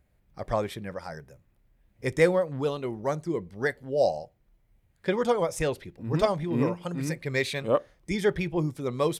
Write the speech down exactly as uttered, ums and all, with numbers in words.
I probably should have never hired them. If they weren't willing to run through a brick wall, because we're talking about salespeople. Mm-hmm. We're talking about people mm-hmm. who are one hundred percent mm-hmm. commission. Yep. These are people who, for the most